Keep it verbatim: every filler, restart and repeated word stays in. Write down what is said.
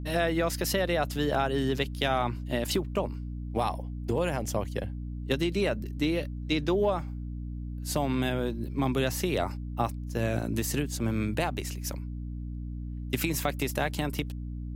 Eh, jag ska säga det att vi är i vecka eh, fjorton. Wow, då har det hänt saker. Ja, det är det. Det, det är då som eh, man börjar se att eh, det ser ut som en bebis liksom. Det finns faktiskt, där kan jag tipsa